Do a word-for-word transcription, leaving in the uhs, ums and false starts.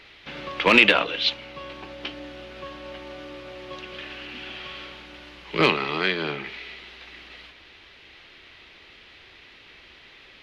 Twenty dollars. Well, now, I, uh...